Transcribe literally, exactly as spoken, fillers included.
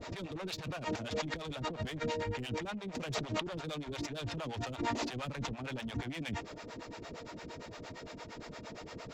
Tomar destacar a la chica de la COPE que el plan de infraestructuras de la Universidad de Zaragoza se va a retomar el año que viene.